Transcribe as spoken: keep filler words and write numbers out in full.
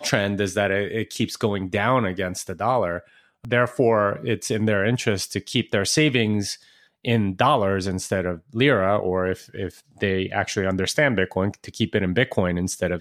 trend is that it, it keeps going down against the dollar. Therefore, it's in their interest to keep their savings in dollars instead of lira, or if, if they actually understand Bitcoin, to keep it in Bitcoin instead of